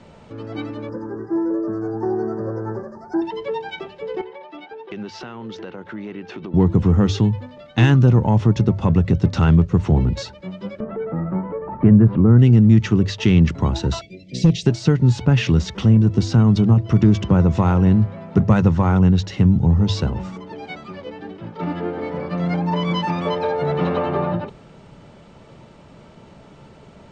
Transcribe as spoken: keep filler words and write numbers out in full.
In the sounds that are created through the work of rehearsal and that are offered to the public at the time of performance. In this learning and mutual exchange process, such that certain specialists claim that the sounds are not produced by the violin, but by the violinist him or herself.